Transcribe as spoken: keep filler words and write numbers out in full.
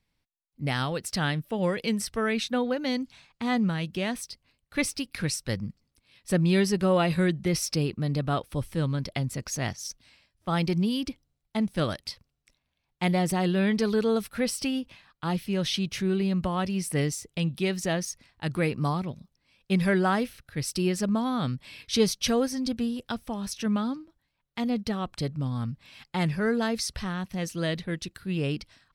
Now it's time for Inspirational Women and my guest, Christy Crispin. Some years ago, I heard this statement about fulfillment and success. Find a need and fill it. And as I learned a little of Christy, I feel she truly embodies this and gives us a great model. In her life, Christy is a mom. She has chosen to be a foster mom, an adopted mom, and her life's path has led her to create